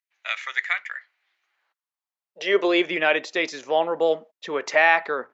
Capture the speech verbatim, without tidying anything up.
uh, for the country. Do you believe the United States is vulnerable to attack or